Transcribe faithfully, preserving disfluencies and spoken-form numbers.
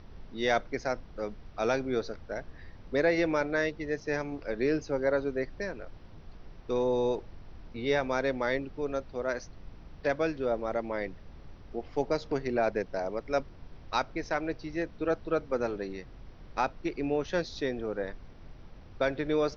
ये आपके साथ अ, अलग भी हो सकता है। मेरा ये मानना है कि जैसे हम रील्स वगैरह जो देखते हैं ना, तो ये हमारे माइंड को ना थोड़ा स्टेबल, जो है हमारा माइंड, वो फोकस को हिला देता है। मतलब आपके सामने चीजें तुरंत तुरंत बदल रही है, आपके इमोशंस चेंज हो रहे हैं कंटिन्यूअस